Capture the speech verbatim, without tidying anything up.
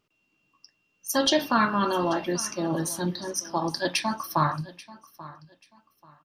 Such a farm on a larger scale is sometimes called a truck farm.